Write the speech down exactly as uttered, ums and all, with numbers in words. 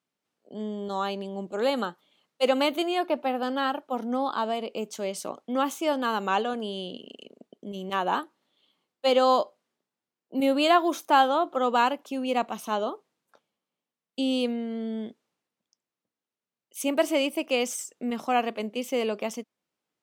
no hay ningún problema. Pero me he tenido que perdonar por no haber hecho eso. No ha sido nada malo ni, ni nada, pero me hubiera gustado probar qué hubiera pasado. Y mmm, siempre se dice que es mejor arrepentirse de lo que has hecho